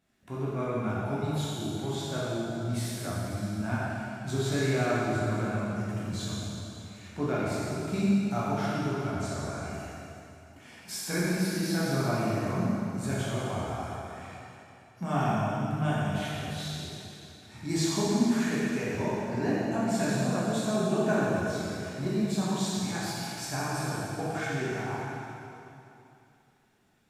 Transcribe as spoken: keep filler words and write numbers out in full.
Podobal na komickú postavu mistra Beana zo seriálu s Rowanom Atkinsonom. Podali si ruky a vošli do kancelárie. Stretli ste sa s Valierom, začal Valár. Mám na nešťastie. Je schopný všetkého, len aby sa znova dostal do televízie. Neviem sa ho stiasť, stále sa to obšlietá.